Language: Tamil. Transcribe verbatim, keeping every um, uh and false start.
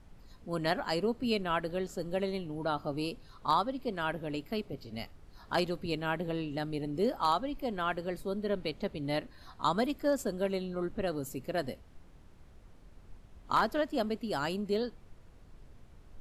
முன்னர் ஐரோப்பிய நாடுகள் செங்கடலின் ஊடாகவே ஆப்பிரிக்க நாடுகளை கைப்பற்றின. ஐரோப்பிய நாடுகளிடமிருந்து ஆப்பிரிக்க நாடுகள் சுதந்திரம் பெற்ற பின்னர் அமெரிக்க செங்கடலினுள் பிரவேசிக்கிறது. ஆயிரத்தி தொள்ளாயிரத்தி ஐம்பத்தி ஐந்தில்